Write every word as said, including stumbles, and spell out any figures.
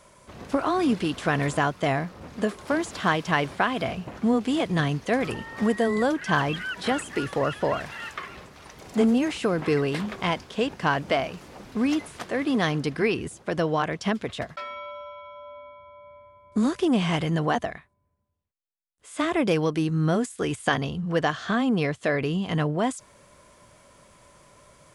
For all you beach runners out there, the first High Tide Friday will be at nine thirty with a low tide just before four. The nearshore buoy at Cape Cod Bay reads thirty-nine degrees for the water temperature. Looking ahead in the weather, Saturday will be mostly sunny with a high near thirty and a west